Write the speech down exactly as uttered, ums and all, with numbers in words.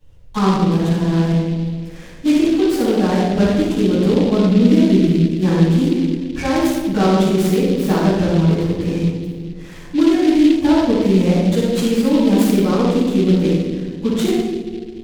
आग मच रहा है। लेकिन कुछ समुदाय बढ़ती कीमतों और मूल्य वृद्धि यानी कि प्राइस गाउजिंग से ज्यादा प्रभावित होते हैं। मूल्य वृद्धि तब होती है जब चीजों या सेवाओं की कीमतें उचित